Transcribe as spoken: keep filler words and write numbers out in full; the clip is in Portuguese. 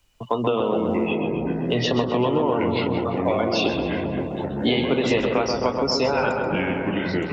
Quando a gente chama pelo nome, pacote. E aí, por exemplo, classificar você, ah, E, por exemplo,